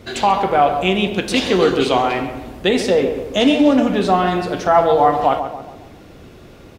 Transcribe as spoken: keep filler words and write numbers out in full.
talk about any particular design. They say anyone who designs a travel alarm clock